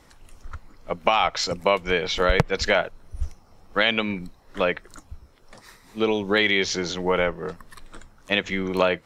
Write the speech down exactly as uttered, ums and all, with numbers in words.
a box above this, right? That's got random like little radiuses and whatever. And if you like